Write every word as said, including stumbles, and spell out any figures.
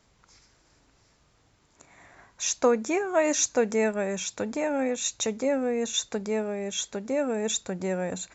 что делаешь что делаешь что делаешь че делаешь что делаешь что делаешь что делаешь